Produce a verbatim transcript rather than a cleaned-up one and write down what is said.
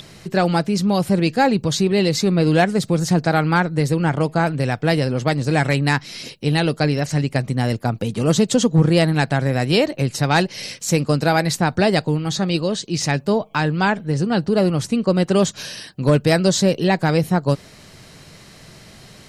Traumatismo cervical y posible lesión medular después de saltar al mar desde una roca de la playa de los Baños de la Reina en la localidad alicantina del Campello. Los hechos ocurrían en la tarde de ayer. El chaval se encontraba en esta playa con unos amigos y saltó al mar desde una altura de unos cinco metros, golpeándose la cabeza con